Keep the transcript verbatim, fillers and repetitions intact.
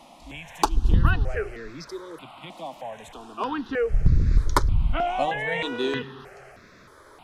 Needs to be careful Run right two. here. He's dealing with the pickoff artist on the oh and two. Oh, it's ringing, dude.